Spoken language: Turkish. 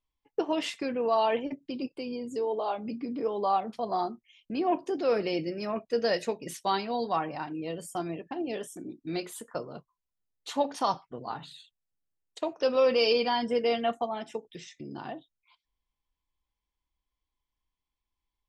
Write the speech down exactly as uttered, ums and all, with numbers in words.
Bir hoşgörü var, hep birlikte geziyorlar, bir gülüyorlar falan. New York'ta da öyleydi. New York'ta da çok İspanyol var yani yarısı Amerikan, yarısı Meksikalı. Çok tatlılar. Çok da böyle eğlencelerine falan çok düşkünler.